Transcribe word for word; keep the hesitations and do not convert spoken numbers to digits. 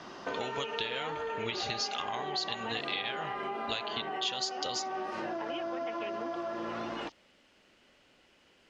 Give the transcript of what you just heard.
over there with his arms in the air, like he just doesn't.